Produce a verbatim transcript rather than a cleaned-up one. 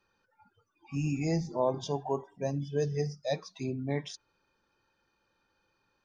He is also good friends with his ex-teammates.